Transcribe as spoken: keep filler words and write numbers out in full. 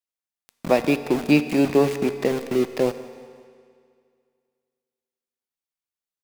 but they could give you those returns later.